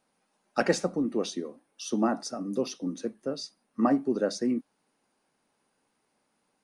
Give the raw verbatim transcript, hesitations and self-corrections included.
Aquesta puntuació, sumats ambdós conceptes, mai podrà ser